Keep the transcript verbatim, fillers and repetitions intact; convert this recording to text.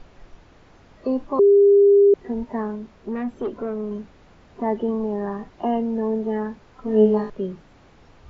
Epok kentang, nasi goreng, daging merah, and Nyonya Kueh lapis.